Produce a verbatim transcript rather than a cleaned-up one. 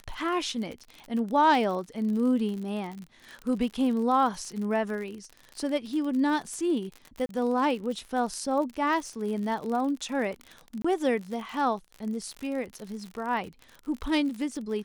passionate and wild and moody man, who became lost in reveries, so that he would not see that the light which fell so ghastly in that lone turret withered the health and the spirits of his bride, who pined visibly